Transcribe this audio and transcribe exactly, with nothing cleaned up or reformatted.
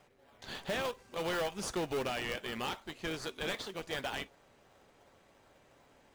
How aware of the scoreboard are you out there, Mark? Because it, it actually got down to eight